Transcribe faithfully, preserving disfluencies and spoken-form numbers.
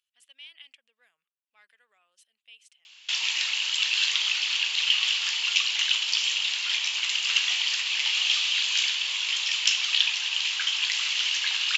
As the man entered the room, Margaret arose and faced him.